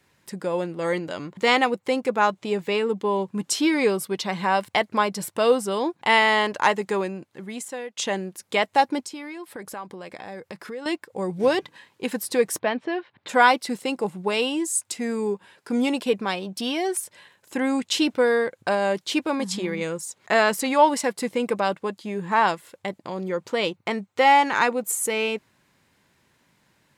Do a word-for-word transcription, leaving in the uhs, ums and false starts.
to go and learn them. Then I would think about the available materials which I have at my disposal and either go and research and get that material, for example, like acrylic or wood, if it's too expensive. Try to think of ways to communicate my ideas through cheaper uh, cheaper materials. Mm-hmm. Uh, so you always have to think about what you have at, on your plate. And then I would say